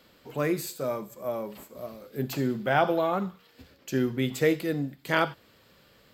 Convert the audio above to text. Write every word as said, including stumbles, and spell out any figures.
place of, of uh, into Babylon to be taken captive.